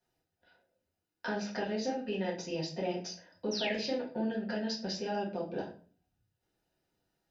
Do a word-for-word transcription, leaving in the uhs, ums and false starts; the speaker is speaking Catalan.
Els carrers empinats i estrets ofereixen un encant especial al poble.